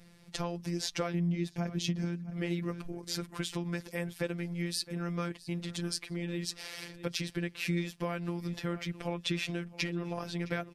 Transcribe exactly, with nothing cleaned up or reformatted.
told the Australian newspaper she'd heard many reports of crystal methamphetamine use in remote Indigenous communities, but she's been accused by a Northern Territory politician of generalising about